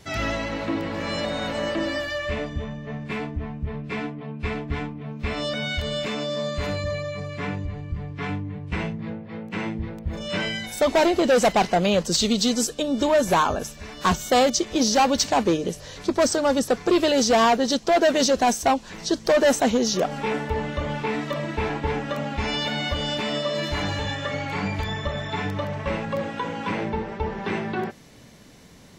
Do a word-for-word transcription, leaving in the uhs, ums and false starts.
São quarenta e dois apartamentos divididos em duas alas, a sede e Jabuticabeiras, que possui uma vista privilegiada de toda a vegetação de toda essa região.